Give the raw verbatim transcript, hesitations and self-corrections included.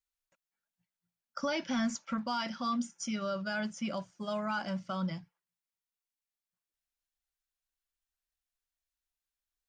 Claypans provide homes to a variety of flora and fauna.